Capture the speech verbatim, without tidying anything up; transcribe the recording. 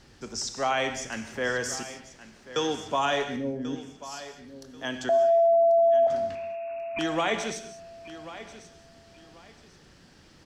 So the scribes and Pharisees, filled by no means, entered. Be righteous. Be righteous.